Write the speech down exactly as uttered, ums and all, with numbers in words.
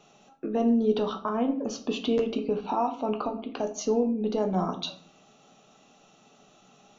wenden jedoch ein, es bestehe die Gefahr von Komplikationen mit der Naht.